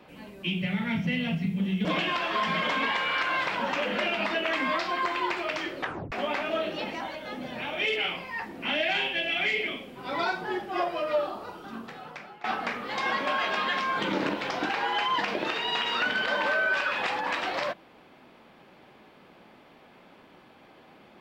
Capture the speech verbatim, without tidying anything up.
Y te van a hacer la circuncisión. ¡Davino! ¡Adelante, Davino! ¡Avanti, popolo!